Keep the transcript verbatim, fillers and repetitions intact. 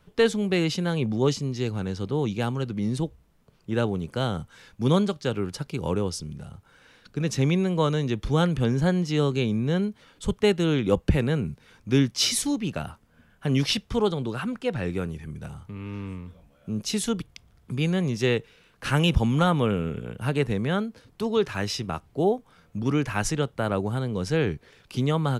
때 숭배의 신앙이 무엇인지에 관해서도 이게 아무래도 민속이다 보니까 문헌적 자료를 찾기가 어려웠습니다. 근데 재밌는 거는 이제 부안 변산 지역에 있는 소떼들 옆에는 늘 치수비가 한 육십 퍼센트 정도가 함께 발견이 됩니다. 음. 음, 치수비는 이제 강이 범람을 하게 되면 뚝을 다시 막고 물을 다스렸다라고 하는 것을 기념하기